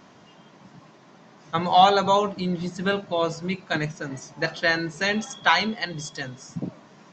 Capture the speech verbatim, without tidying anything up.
I'm all about invisible cosmic connections that transcend time and distance.